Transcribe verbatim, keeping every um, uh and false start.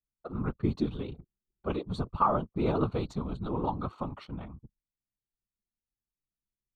them repeatedly, but it was apparent the elevator was no longer functioning.